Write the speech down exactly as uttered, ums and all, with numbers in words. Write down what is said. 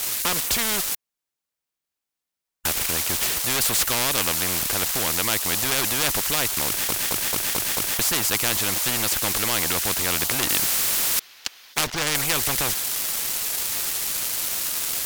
I'm too... Du är så skadad av din telefon, det märker man. Du är, du är på flight mode. Precis, är kanske den finaste komplimangen du har fått i hela ditt liv. Att jag är en helt fantastisk...